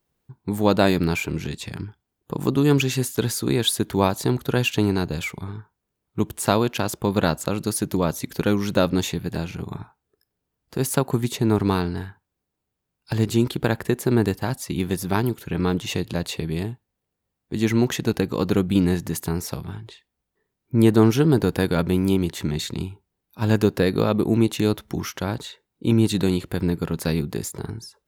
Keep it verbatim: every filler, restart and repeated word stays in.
władają naszym życiem. Powodują, że się stresujesz sytuacją, która jeszcze nie nadeszła. Lub cały czas powracasz do sytuacji, która już dawno się wydarzyła. To jest całkowicie normalne. Ale dzięki praktyce medytacji i wyzwaniu, które mam dzisiaj dla Ciebie, będziesz mógł się do tego odrobinę zdystansować. Nie dążymy do tego, aby nie mieć myśli, ale do tego, aby umieć je odpuszczać i mieć do nich pewnego rodzaju dystans.